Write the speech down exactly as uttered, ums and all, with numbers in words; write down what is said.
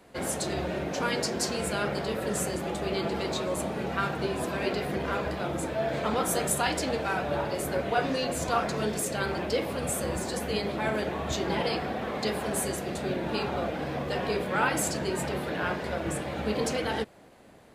It's to trying to tease out the differences between individuals who have these very different outcomes. And what's exciting about that is that when we start to understand the differences, just the inherent genetic differences between people that give rise to these different outcomes, we can take that